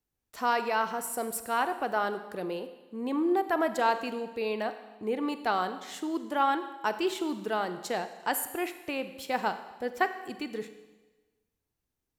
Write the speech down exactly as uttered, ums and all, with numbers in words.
थायाः संस्कारपदानुक्रमे निम्नतमजातिरूपेण निर्मितान् शूद्रान् अतिशूद्रान् च अस्पृष्टेभ्यः पृथक् इति दृष्टम्।